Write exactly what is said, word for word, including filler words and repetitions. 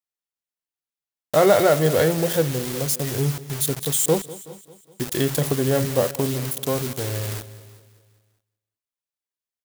اه لا لا، بيبقى يوم واحد من مثلا ايه من ستة الصبح، بت ايه تاخد اليوم بقى كله مفطار